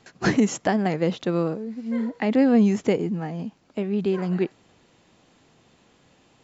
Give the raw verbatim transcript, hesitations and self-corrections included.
is stun like vegetable I don't even use that in my everyday language